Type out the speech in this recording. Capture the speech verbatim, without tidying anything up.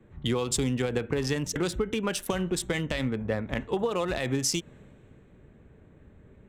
You also enjoy their presence. It was pretty much fun to spend time with them, and overall I will see